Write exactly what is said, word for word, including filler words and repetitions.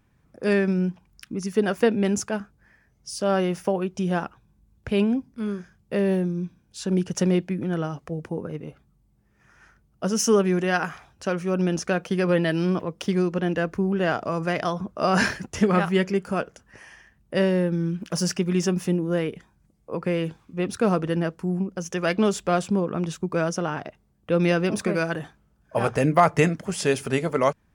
Øhm, hvis I finder fem mennesker, så øh, får I de her penge, mm. øhm, som I kan tage med i byen eller bruge på, hvad I vil. Og så sidder vi jo der, tolv fjorten mennesker, og kigger på hinanden og kigger ud på den der pool der og vejret, og det var ja. virkelig koldt. Øhm, og så skal vi ligesom finde ud af, okay, hvem skal hoppe i den her pool? Altså, det var ikke noget spørgsmål, om det skulle gøres eller ej. Det var mere, hvem okay. skal gøre det. Og ja. hvordan var den proces? For det kan vel også